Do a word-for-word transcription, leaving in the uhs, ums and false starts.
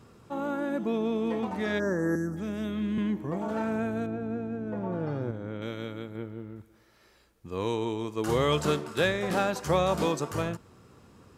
Bible gave them prayer. Though the world today has troubles aplenty,